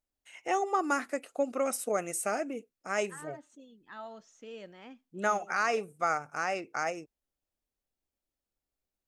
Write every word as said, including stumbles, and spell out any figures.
É uma marca que comprou a Sony, sabe? Aiva. Ah, sim, a O C, né? Não, Que Aiva. Ai, ai.